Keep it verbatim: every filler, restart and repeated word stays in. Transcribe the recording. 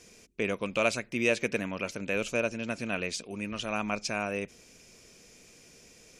pero con todas las actividades que tenemos, las treinta y dos federaciones nacionales, unirnos a la marcha de